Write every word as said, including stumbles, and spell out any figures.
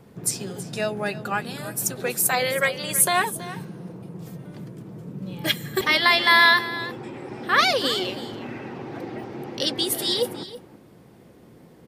to Gilroy Gardens. Super excited, right, Lisa? Yeah. Hi, Lila. Hi. A B C.